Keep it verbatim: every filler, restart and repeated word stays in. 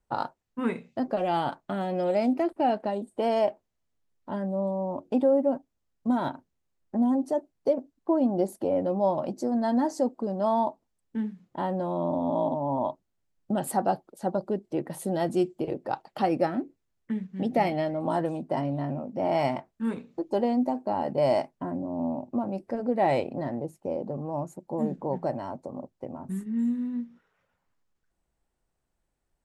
か。はい。だから、あの、レンタカー借りて、あの、いろいろ、まあ、なんちゃってっぽいんですけれども、一応なな色の、うん。あのーまあ、砂漠、砂漠っていうか砂地っていうか海岸うん。うみたいん。なのもあるみたいなので、うん。はい。ちょっとレンタカーで、あのーまあ、みっかぐらいなんですけれども、そこうん。行こうかなと思ってまうす。ん。うーん。